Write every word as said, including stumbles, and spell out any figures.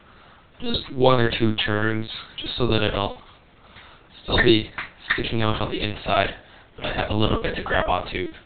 just one or two turns, just so that it'll still be sticking out on the inside, but I have a little bit to grab onto